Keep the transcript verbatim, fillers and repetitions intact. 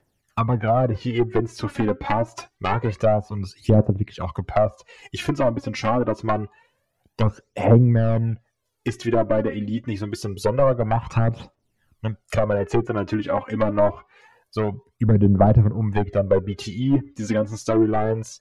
Aber gerade hier eben, wenn es zu viele passt, mag ich das und hier hat es wirklich auch gepasst. Ich finde es auch ein bisschen schade, dass man das Hangman ist wieder bei der Elite nicht so ein bisschen besonderer gemacht hat. Klar, man erzählt dann natürlich auch immer noch so über den weiteren Umweg dann bei B T E, diese ganzen Storylines.